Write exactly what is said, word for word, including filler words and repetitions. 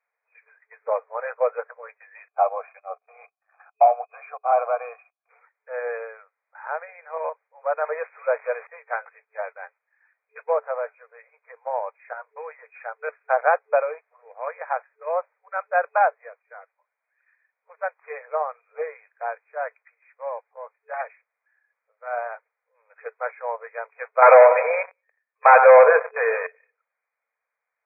چیزی که سازمان حفاظت محیط زیست، هواشناسی، آموزش و پرورش، همه اینها اومدن و یه صورت جلسه‌ای تنظیم کردن که با توجه به اینکه ما شنبه و یک شنبه فقط برای گروه‌های حساس، اونم در بعضی از شهرها، مثلا تهران، ری، قرچک، پیشوا، پاکدشت و خدمت شما بگم که ورامین، مدارس